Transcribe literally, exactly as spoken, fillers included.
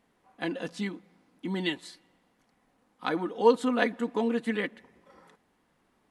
and achieve eminence. I would also like to congratulate